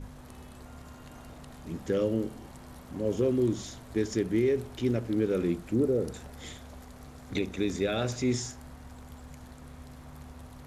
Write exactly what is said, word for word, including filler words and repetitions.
Então, nós vamos perceber que na primeira leitura de Eclesiastes,